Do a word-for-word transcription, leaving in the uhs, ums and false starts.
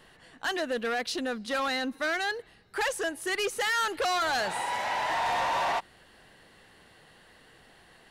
Under the direction of Joanne Fernan, Crescent City Sound Chorus.